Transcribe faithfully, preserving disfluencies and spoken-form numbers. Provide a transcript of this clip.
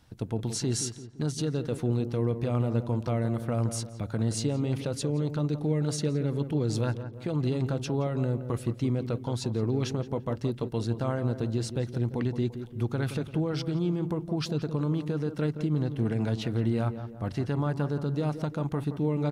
Të popullsisë, në zgjedhjet e fundit europiane dhe kombëtare në Francë, pakanësia me inflacionin ka ndikuar në sjelljen e votuesve. Kjo ndjenjë ka çuar në përfitime të konsiderueshme për partitë opozitare në të gjithë spektrin politik, duke reflektuar zhgënjimin për kushtet ekonomike dhe trajtimin e tyre nga qeveria. Partitë e majta dhe të djathta kanë përfituar nga